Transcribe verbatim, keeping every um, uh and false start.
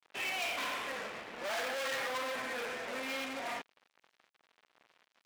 Right away, going into the screen.